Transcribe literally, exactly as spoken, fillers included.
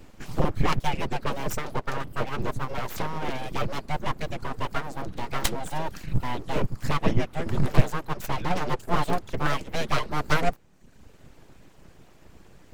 propriétaires de connaissances, de programmes de formation, euh, également développer des compétences, donc de mesure euh, de travailler deux mille deux ans comme ça là. Il y en a trois autres qui vont arriver également dans le